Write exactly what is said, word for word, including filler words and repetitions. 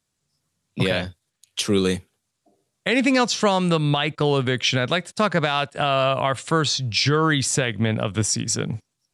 Okay. Yeah, truly. Anything else from the Michael eviction? I'd like to talk about uh, our first jury segment of the season.